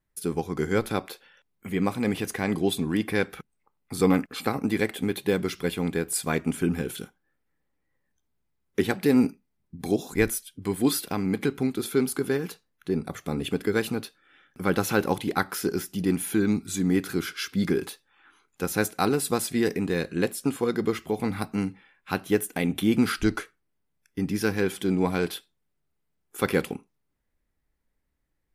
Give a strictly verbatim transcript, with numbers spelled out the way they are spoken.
letzte Woche gehört habt. Wir machen nämlich jetzt keinen großen Recap, sondern starten direkt mit der Besprechung der zweiten Filmhälfte. Ich habe den Bruch jetzt bewusst am Mittelpunkt des Films gewählt, den Abspann nicht mitgerechnet, weil das halt auch die Achse ist, die den Film symmetrisch spiegelt. Das heißt, alles, was wir in der letzten Folge besprochen hatten, hat jetzt ein Gegenstück in dieser Hälfte, nur halt verkehrt rum.